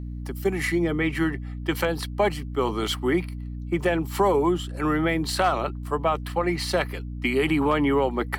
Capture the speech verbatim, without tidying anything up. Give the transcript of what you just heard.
to finishing a major defense budget bill this week. He then froze and remained silent for about twenty seconds. The eighty-one-year-old McConnell